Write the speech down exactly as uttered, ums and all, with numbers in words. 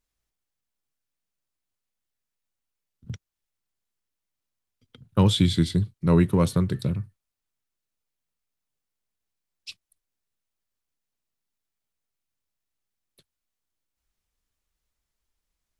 Oh, sí, sí, sí. La ubico bastante, claro.